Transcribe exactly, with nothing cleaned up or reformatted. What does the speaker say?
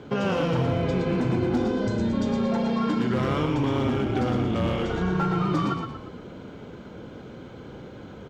Irama dan lagu